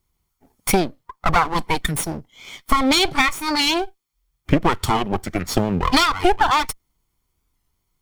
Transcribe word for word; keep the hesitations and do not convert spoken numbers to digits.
to about what they consume. For me personally, people are told what to consume. Though. No, people are.